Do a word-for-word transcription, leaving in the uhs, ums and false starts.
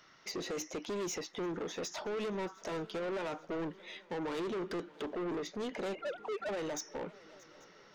ja kivisest ümbrusest hoolimata on Keola laguun oma ilu tõttu kuulus nii Kreekas kui ka väljaspool.